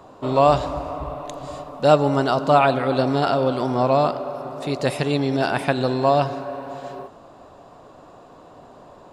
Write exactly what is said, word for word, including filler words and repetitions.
الله. باب من أطاع العلماء والأمراء في تحريم ما أحل الله